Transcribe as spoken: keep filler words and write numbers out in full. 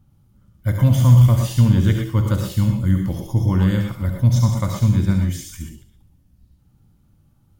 La concentration des exploitations a eu pour corollaire la concentration des industries.